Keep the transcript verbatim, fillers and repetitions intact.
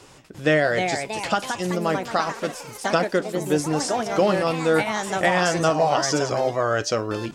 There, it just there, cuts into my, my profits. It's not good for business. It's going under, and the, and the boss is over. It's a really